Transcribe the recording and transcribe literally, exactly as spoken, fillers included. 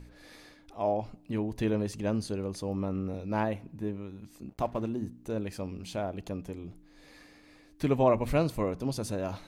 Ja, jo, till en viss gräns är det väl så, men nej, det tappade lite liksom kärleken till till att vara på Friends förut, det måste jag säga.